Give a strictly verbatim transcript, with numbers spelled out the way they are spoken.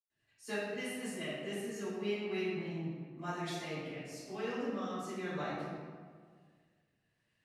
So this is it. This is a win-win-win Mother's Day gift. Spoil the moms in your life